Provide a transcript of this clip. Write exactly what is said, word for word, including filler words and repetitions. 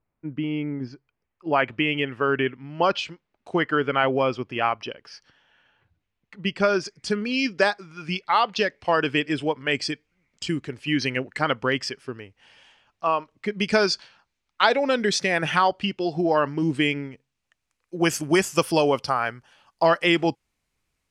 beings like being inverted much quicker than I was with the objects. Because to me, that the object part of it is what makes it too confusing. It kind of breaks it for me. Um, because I don't understand how people who are moving with with the flow of time are able